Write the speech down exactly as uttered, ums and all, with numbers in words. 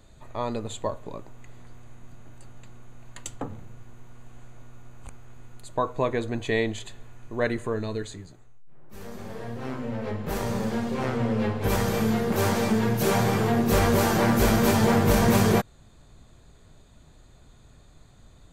onto the spark plug. Spark plug has been changed, ready for another season.